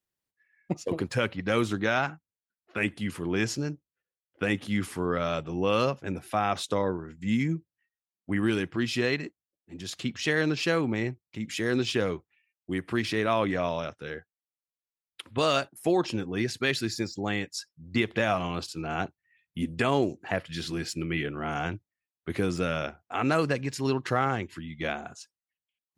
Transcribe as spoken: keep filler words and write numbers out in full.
So Kentucky Dozer guy, thank you for listening. Thank you for uh, the love and the five-star review. We really appreciate it. And just keep sharing the show, man. Keep sharing the show. We appreciate all y'all out there. But fortunately, especially since Lance dipped out on us tonight, you don't have to just listen to me and Ryan, because uh, I know that gets a little trying for you guys.